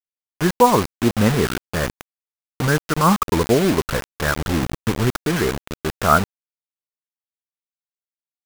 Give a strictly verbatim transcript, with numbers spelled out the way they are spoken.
This was, in many respects, the most remarkable of all the press stampede that we experienced at this time.